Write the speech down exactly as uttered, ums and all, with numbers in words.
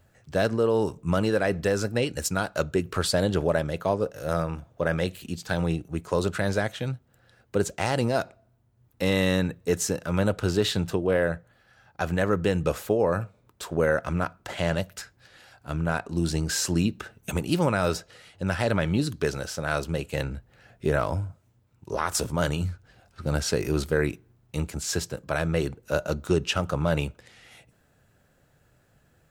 that little money that I designate, it's not a big percentage of what I make all the um, what I make each time we we close a transaction, but it's adding up, and it's I'm in a position to where I've never been before, to where I'm not panicked, I'm not losing sleep. I mean, even when I was in the height of my music business and I was making, you know, lots of money, I was gonna say it was very inconsistent, but I made a, a good chunk of money.